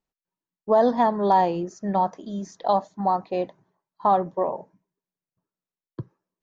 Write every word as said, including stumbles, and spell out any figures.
Welham lies north-east of Market Harborough.